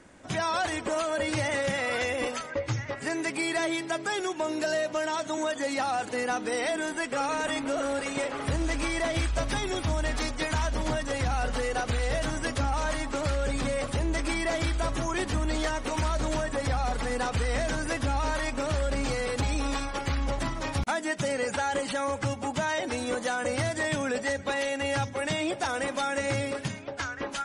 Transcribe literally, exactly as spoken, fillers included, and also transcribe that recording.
प्यार गोरिए जिंदगी रही तो तेनू बंगले बना दूं अजे यार तेरा बेरोजगार गोरिए जिंदगी रही तो तेनू सोने च जड़ा दूं अजे यार तेरा बेरोजगार गोरिए जिंदगी रही तो पूरी दुनिया घुमा दूं अजे यार तेरा बेरोजगार गोरिए नी अजे तेरे सारे शौक पुगाए नहीं हो जाने अजे उलझे पे ने अपने ही ताने बाने